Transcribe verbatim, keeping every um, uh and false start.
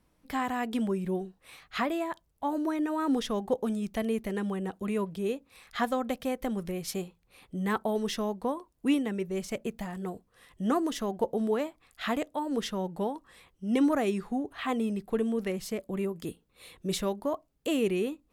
ka rangi mũirũ, harĩa o mwena wa mũcongo ũnyitanĩte na mwena ũrĩa ũngĩ hathondekete mũthece, na o mũcongo wĩna mĩthece ĩtano, no mũcongo ũmwe harĩ o mũcongo nĩ mũraihu hanini kũrĩ mũthece ũrĩa ũngĩ. Mĩcongo ĩrĩ